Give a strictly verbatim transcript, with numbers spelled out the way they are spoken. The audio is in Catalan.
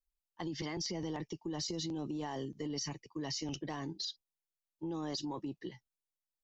a diferència de l'articulació sinovial de les articulacions grans, no és movible.